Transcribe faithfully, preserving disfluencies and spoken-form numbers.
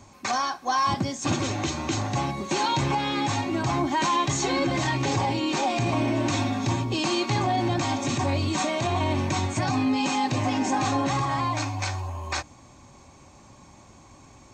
Why, why disagree? If you gotta know how to treat me like a lady, even when I'm acting crazy, tell me everything's alright.